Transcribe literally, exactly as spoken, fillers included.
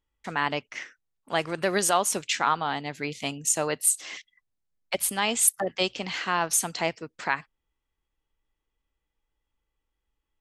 traumatic, like the results of trauma and everything. So it's it's nice that they can have some type of practice.